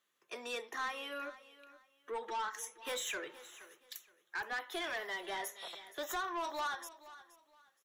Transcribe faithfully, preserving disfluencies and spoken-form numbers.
in the entire Roblox history. I'm not kidding right now, guys. So it's on Roblox.